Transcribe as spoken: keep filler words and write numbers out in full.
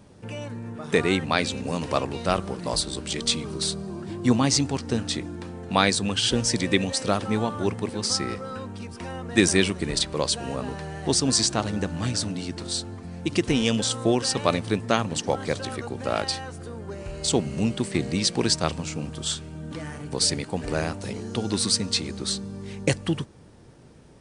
Terei mais um ano para lutar por nossos objetivos. E o mais importante, mais uma chance de demonstrar meu amor por você. Desejo que neste próximo ano possamos estar ainda mais unidos e que tenhamos força para enfrentarmos qualquer dificuldade. Sou muito feliz por estarmos juntos. Você me completa em todos os sentidos. É tudo